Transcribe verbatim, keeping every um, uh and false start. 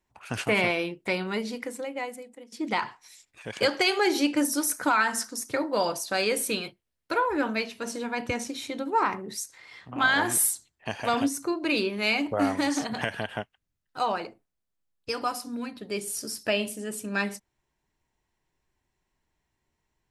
Tem, tem umas dicas legais aí pra te dar. Eu tenho umas dicas dos clássicos que eu gosto. Aí, assim, provavelmente você já vai ter assistido vários. Ah, vamos. Mas vamos descobrir, né? Vamos. Olha, eu gosto muito desses suspenses, assim, mais